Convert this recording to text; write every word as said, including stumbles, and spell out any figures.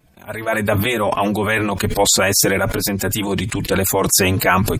arrivare davvero a un governo che possa essere rappresentativo di tutte le forze in campo.